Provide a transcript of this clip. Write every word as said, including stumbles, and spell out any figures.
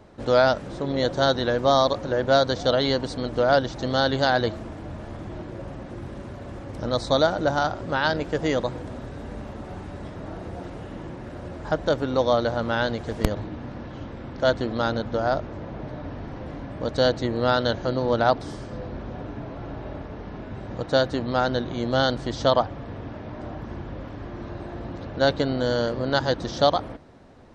الدعاء سميت هذه العبارة العبادة الشرعية باسم الدعاء لاشتمالها عليه، أن الصلاة لها معاني كثيرة، حتى في اللغة لها معاني كثيرة، تأتي بمعنى الدعاء وتأتي بمعنى الحنو والعطف وتأتي بمعنى الإيمان في الشرع. لكن من ناحية الشرع